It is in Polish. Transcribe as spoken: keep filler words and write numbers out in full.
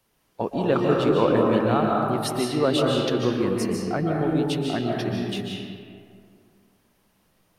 O ile chodzi o Emila, nie wstydziła się niczego więcej, ani mówić, ani czynić.